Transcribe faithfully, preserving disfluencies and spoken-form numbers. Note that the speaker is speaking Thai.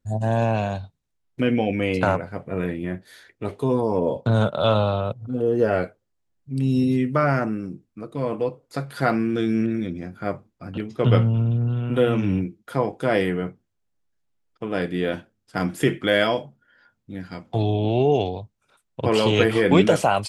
อ่าไม่โมเมครับนะครับอะไรอย่างเงี้ยแล้วก็เออเออเอออยากมีบ้านแล้วก็รถสักคันหนึ่งอย่างเงี้ยครับอายุก็อืแบบเริ่มมเข้าใกล้แบบเท่าไหร่เดียสามสิบแล้วเนี่ยครับโอ้โอเคพอเราไปเห็นอุ้ยแต่แบบสาม